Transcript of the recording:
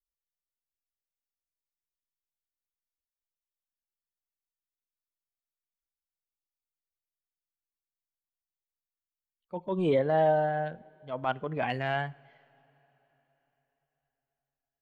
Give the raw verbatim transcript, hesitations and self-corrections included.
có có nghĩa là nhóm bạn con gái là